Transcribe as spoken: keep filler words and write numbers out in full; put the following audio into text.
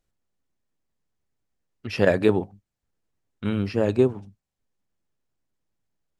مش هيعجبه. مم، مش هيعجبه.